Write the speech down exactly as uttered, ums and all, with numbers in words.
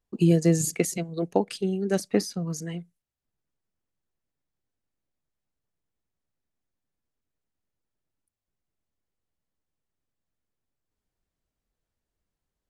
E às vezes esquecemos um pouquinho das pessoas, né?